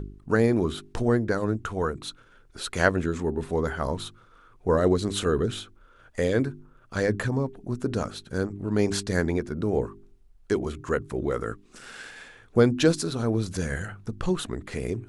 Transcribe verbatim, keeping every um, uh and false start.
Rain was pouring down in torrents. The scavengers were before the house, where I was in service, and I had come up with the dust and remained standing at the door. It was dreadful weather, when just as I was there, the postman came